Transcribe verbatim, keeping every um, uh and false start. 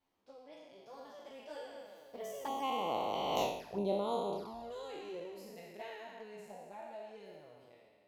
En todo nuestro territorio, pero sí un llamado oportuno y de luz temprana puede salvar la vida de una mujer.